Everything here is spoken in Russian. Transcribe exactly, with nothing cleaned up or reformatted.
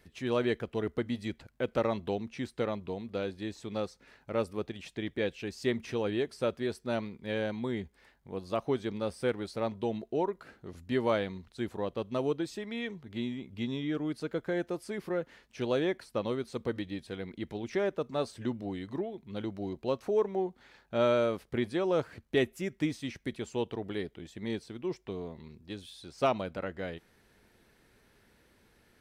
Человек, который победит, это рандом, чистый рандом. Да, здесь у нас раз, два, три, четыре, пять, шесть, семь человек. Соответственно, э, мы вот заходим на сервис рандом точка орг, вбиваем цифру от одного до семи, генерируется какая-то цифра, человек становится победителем и получает от нас любую игру на любую платформу э, в пределах пять тысяч пятьсот рублей. То есть имеется в виду, что здесь самая дорогая